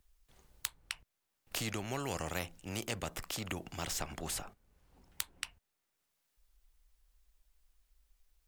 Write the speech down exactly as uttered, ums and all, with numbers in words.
Kido moluorore ni e bath kido mar sambusa.